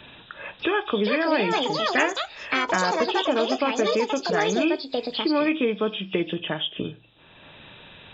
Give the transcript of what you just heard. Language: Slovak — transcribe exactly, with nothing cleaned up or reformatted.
Čo ako vyzerala jej cesta a prečo sa rozhodla pre tieto krajiny, si môžete vypočuť tejto časti.